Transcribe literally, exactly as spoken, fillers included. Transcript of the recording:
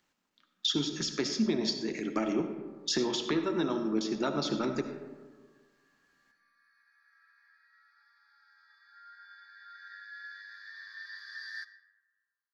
Sus especímenes de herbario se hospedan en la Universidad Nacional de